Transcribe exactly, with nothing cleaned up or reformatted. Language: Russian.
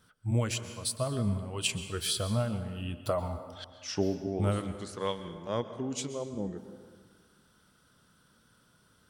мощно поставлен, очень профессионально, и там... Шоу «Голос», наверное... ты сравнивал, а круче намного.